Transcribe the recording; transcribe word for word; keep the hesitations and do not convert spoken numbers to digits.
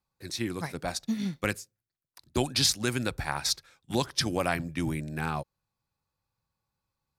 continue to look right. at the best. Mm-hmm. But it's, don't just live in the past. Look to what I'm doing now.